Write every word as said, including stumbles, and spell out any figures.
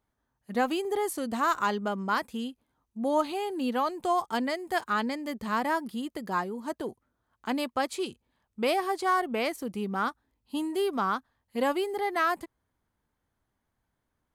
રવિન્દ્ર સુધા આલ્બમમાંથી બોહે નિરોંતો અનંત આનંદધારા ગીત ગાયું હતું અને પછી બે હજાર બે સુધીમાં હિન્દીમાં રવિન્દ્રનાથ